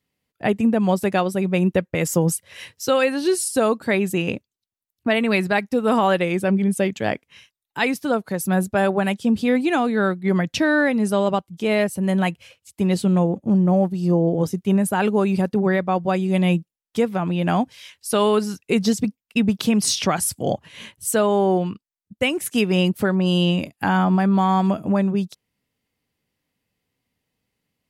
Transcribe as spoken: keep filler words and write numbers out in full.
I think the most I got was like veinte pesos. So it's just so crazy. But anyways, back to the holidays. I'm getting sidetracked. I used to love Christmas, but when I came here, you know, you're you're mature and it's all about the gifts. And then like, si tienes un, no, un novio or si tienes algo, you have to worry about what you're going to give them, you know? So it, was, it just be, it became stressful. So Thanksgiving for me, uh, my mom, when we